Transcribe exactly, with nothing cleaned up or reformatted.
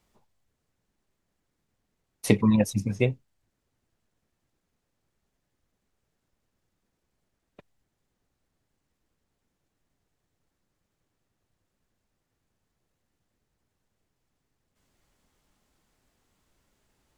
Sí, ponía así, sí, sí.